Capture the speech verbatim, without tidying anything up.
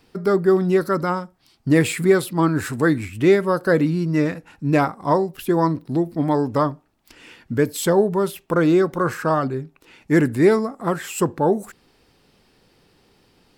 Daugiau niekada nešvies man žvaigždė vakarinė, nealps jau ant lūpų malda, bet siaubas praėjo pro šalį ir vėl aš su paukščiu